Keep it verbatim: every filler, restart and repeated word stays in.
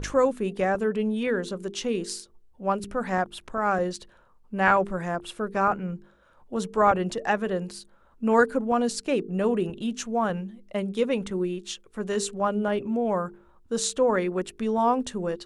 trophy gathered in years of the chase, once perhaps prized, now perhaps forgotten, was brought into evidence, nor could one escape noting each one and giving to each, for this one night more, the story which belonged to it.